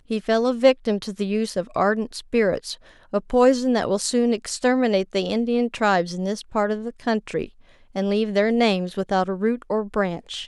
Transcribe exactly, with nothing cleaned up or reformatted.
He fell a victim to the use of ardent spirits, a poison that will soon exterminate the Indian tribes in this part of the country and leave their names without a root or branch.